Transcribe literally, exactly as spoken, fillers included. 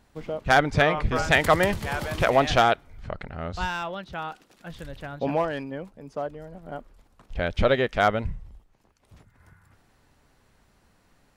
Push up. Cabin tank. Oh, His tank on me. Cabin, Ca one yeah. shot. Fucking house. Wow, one shot. I shouldn't have challenged. One him. more in new. Inside new right now. Yep. Okay, try to get cabin.